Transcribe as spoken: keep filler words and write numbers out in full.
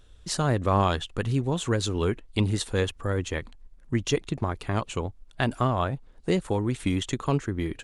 This I advised, but he was resolute in his first project, rejected my counsel, and I, therefore, refused to contribute.